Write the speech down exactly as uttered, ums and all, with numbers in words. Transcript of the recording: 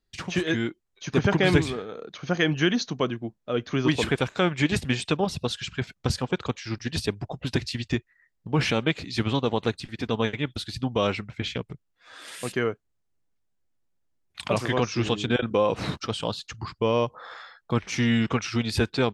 Je trouve Tu, que tu il y a préfères beaucoup quand plus même, d'action. euh, tu préfères quand même Duelist ou pas du coup, avec tous les Oui, autres je rôles? préfère quand même Duelist, mais justement, c'est parce que je préfère, parce qu'en fait, quand tu joues Duelist, il y a beaucoup plus d'activité. Moi, je suis un mec, j'ai besoin d'avoir de l'activité dans ma game parce que sinon, bah, je me fais chier un peu. Ok, ouais. Ah, Alors je que vois, quand tu joues c'est. Sentinelle, bah, pff, tu restes sur un site, tu bouges pas. Quand tu, quand tu joues initiateur,